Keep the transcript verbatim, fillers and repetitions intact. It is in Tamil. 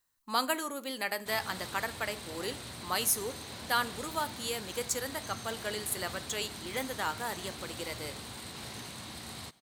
மங்களூருவில் நடந்த அந்த கடற்படை போரில் மைசூர் தான் உருவாக்கிய மிகச்சிறந்த கப்பல்களில் சிலவற்றை இழந்ததாக அறியப்படுகிறது.